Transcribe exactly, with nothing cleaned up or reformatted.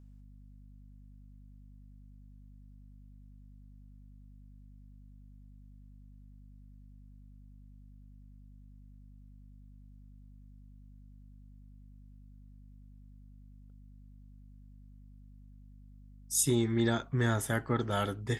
Sí, mira, me hace acordar de